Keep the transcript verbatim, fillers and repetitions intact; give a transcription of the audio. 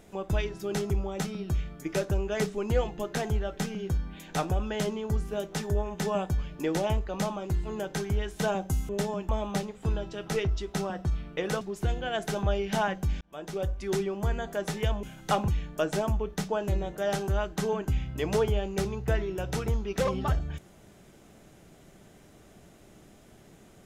Mwapaizoni ni mwalili vikakangaifu niyo mpakani la pili amameni uzati womvwako newanka mama nifuna kuyesa kuone mama nifuna chapeche kwati elo kusangala samai hati mantu ati uyu mwana kazi ya am bazambo tukwana nakayanga agoni nemoya nonikalila kulimbikila